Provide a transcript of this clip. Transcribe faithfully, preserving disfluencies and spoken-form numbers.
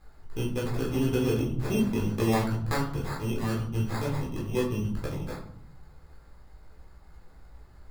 is that the inability teaches the lack of practice in the art of incessantly working together.